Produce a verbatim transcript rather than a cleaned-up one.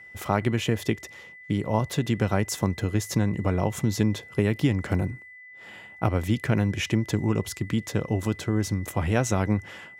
Frage beschäftigt, wie Orte, die bereits von Touristinnen überlaufen sind, reagieren können. Aber wie können bestimmte Urlaubsgebiete Overtourism vorhersagen